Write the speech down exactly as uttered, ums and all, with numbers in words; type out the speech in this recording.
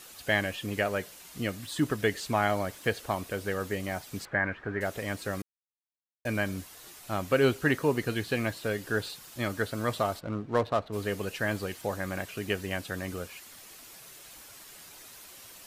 Spanish, and he got like, you know, super big smile, like fist pumped as they were being asked in Spanish because he got to answer them. And then, uh, but it was pretty cool because we were sitting next to Gris, you know, Gris and Rosas, and Rosas was able to translate for him and actually give the answer in English.